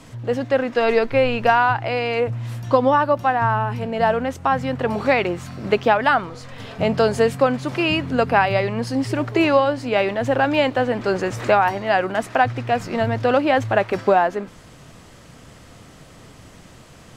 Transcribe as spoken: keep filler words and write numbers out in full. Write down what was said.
de su territorio que diga eh, cómo hago para generar un espacio entre mujeres, de qué hablamos. Entonces con su kit lo que hay, hay unos instructivos y hay unas herramientas, entonces te va a generar unas prácticas y unas metodologías para que puedas